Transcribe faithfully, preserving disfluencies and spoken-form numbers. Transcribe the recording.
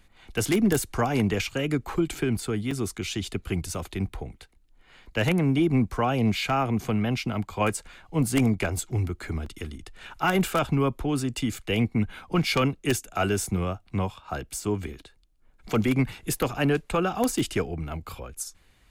Das Leben des Brian, der schräge Kultfilm zur Jesusgeschichte, bringt es auf den Punkt. Da hängen neben Brian Scharen von Menschen am Kreuz und singen ganz unbekümmert ihr Lied. Einfach nur positiv denken und schon ist alles nur noch halb so wild. Von wegen ist doch eine tolle Aussicht hier oben am Kreuz.